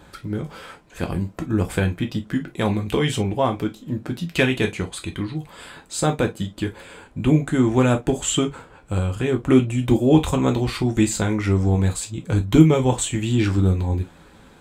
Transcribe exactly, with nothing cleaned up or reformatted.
imprimeur, faire une, leur faire une petite pub, et en même temps ils ont le droit à un petit, une petite caricature, ce qui est toujours sympathique. Donc euh, voilà pour ce euh, réupload du Draw Trollman Draw Show V cinq, je vous remercie euh, de m'avoir suivi, et je vous donne rendez-vous